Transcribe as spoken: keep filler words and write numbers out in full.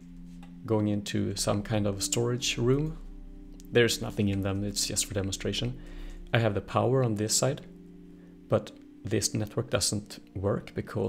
going into some kind of storage room. There's nothing in them, it's just for demonstration. I have the power on this side, but this network doesn't work because